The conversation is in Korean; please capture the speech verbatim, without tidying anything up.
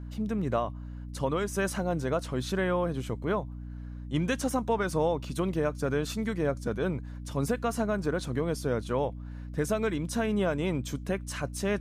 힘듭니다. 전월세 상한제가 절실해요 해주셨고요. 임대차 삼법에서 기존 계약자든 신규 계약자든 전세가 상한제를 적용했어야죠. 대상을 임차인이 아닌 주택 자체의